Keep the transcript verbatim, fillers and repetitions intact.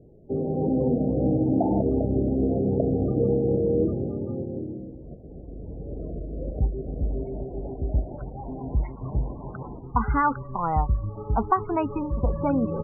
A house fire. A fascinating but dangerous